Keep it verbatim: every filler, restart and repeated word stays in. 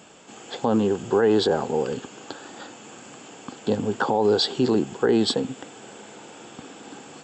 plenty of braze alloy. Again, we call this Healy brazing.